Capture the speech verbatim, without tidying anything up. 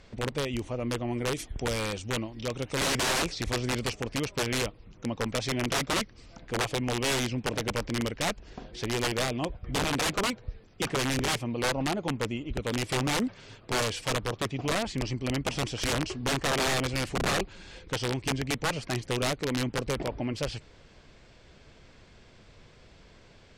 porte i ho fa també com en Grave, pues, bueno, jo crec que l'ideal, si fos director esportiu, esperaria que me comprassin en Rajkovic, que ho ha fet molt bé i és un porter que pot tenir mercat, seria l'ideal, no? Donar en Rajkovic i que venia en Grave amb el Leo Roman a competir i que torni a fer un any pues, fora porter titular, sinó simplement per sensacions. Ben cada vegada més en el futbol, que segons quins equips està instaurat que potser un porter pot començar a